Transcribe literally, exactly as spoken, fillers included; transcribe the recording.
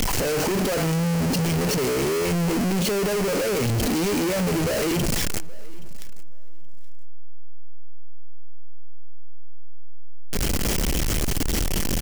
ờ, cuối tuần thì mình có thể mình đi chơi đâu được ấy, ý, ý em là như vậy.